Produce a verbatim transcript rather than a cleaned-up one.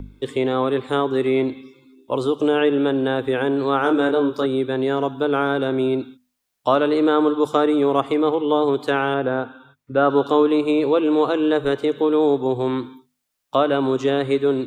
لشيخنا وللحاضرين، وارزقنا علما نافعا وعملا طيبا يا رب العالمين. قال الإمام البخاري رحمه الله تعالى: باب قوله والمؤلفة قلوبهم. قال مجاهد: